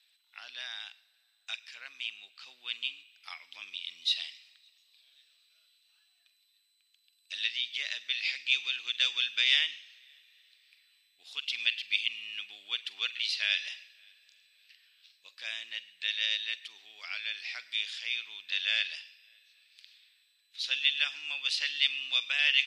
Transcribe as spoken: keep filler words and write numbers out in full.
على أكرم مكون أعظم إنسان الذي جاء بالحق والهدى والبيان وختمت به النبوة والرسالة، وكانت دلالته على الحق خير دلالة. فصل اللهم وسلم وبارك